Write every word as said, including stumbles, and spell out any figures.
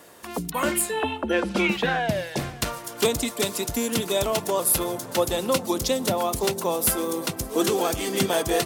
Let's go check. twenty twenty-three they rob us so, but they no go change our focus so. Oluwa give me my bed.